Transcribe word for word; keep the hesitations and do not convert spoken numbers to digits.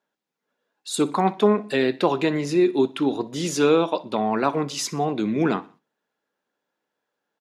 Ce canton est organisé autour d'Yzeure dans l'arrondissement de Moulins.